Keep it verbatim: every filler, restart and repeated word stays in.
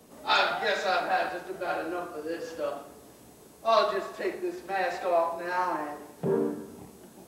I guess I've had just about enough of this stuff. I'll just take this mask off now and